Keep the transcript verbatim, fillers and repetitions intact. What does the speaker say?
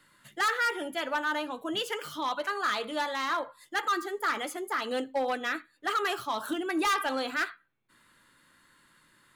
แล้ว ห้าถึงเจ็ด วันอะไรของคุณนี่ฉันขอไปตั้งหลายเดือนแล้วแล้วตอนฉันจ่ายนะฉันจ่ายเงินโอนนะแล้วทำไมขอคืนนี่มันยากจังเลยฮะ